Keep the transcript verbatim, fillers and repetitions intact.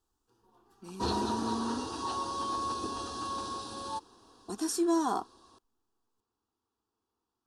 ええ。私は